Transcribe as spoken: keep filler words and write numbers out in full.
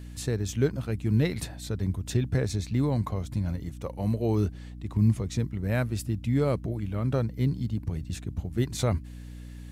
sættes løn regionalt, så den kunne tilpasses leveomkostningerne efter området. Det kunne for eksempel være, hvis det er dyrere at bo i London end i de britiske provinser.